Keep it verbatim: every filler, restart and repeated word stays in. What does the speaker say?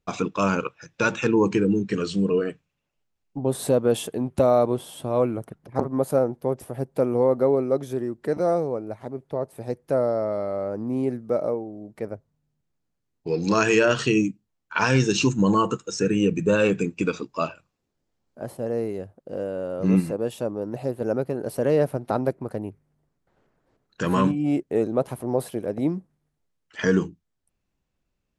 في القاهرة حتات حلوة كده ممكن أزورها وين؟ بص يا باشا، انت بص هقول لك، انت حابب مثلا تقعد في حته اللي هو جو اللوكسجري وكده، ولا حابب تقعد في حته نيل بقى وكده؟ والله يا أخي، عايز أشوف مناطق أثرية بداية كده في القاهرة. اثريه. أه بص يا امم باشا، من ناحيه الاماكن الاثريه فانت عندك مكانين. تمام. في المتحف المصري القديم، حلو.